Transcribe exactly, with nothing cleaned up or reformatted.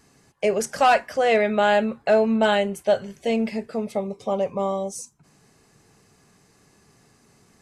It was quite clear in my own mind that the thing had come from the planet Mars.